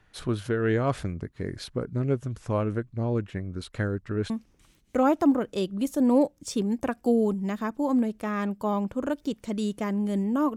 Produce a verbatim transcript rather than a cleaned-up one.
This was very often the case, but none of them thought of acknowledging this characteristic. ร้อยตำรวจเอกวิษณุฉิมตระกูลนะคะผู้อำนวยการกองธุรกิจคดีการเงินนอก